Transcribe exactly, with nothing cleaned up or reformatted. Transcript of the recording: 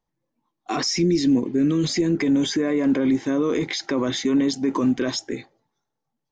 Asimismo, denuncian que no se hayan realizado excavaciones de contraste.